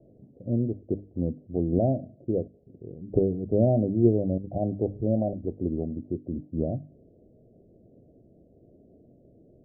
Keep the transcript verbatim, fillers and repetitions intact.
δεν το σκέφτομαι έτσι πολλά. Το, το ένα επίπεδο είναι αν το θέμα είναι προκλητικό της εκκλησίας.